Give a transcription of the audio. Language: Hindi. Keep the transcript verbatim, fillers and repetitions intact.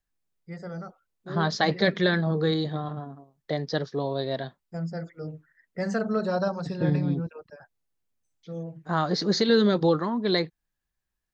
ये सब है ना। तो हाँ मेरे साइकिटलन हो गई, हाँ हाँ हाँ, टेंसर फ्लो वगैरह। टेंसर फ्लो टेंसर फ्लो ज्यादा मशीन हम्म लर्निंग में हम्म। यूज होता है। तो हाँ इस इसीलिए तो मैं बोल रहा हूँ कि लाइक